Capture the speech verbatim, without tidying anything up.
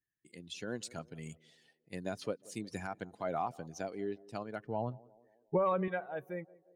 insurance company. And that's what seems to happen quite often. Is that what you're telling me, Doctor Wallin? Well, I mean, I think